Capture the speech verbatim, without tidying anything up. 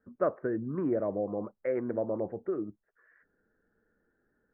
förväntat sig mer av honom än vad man har fått ut.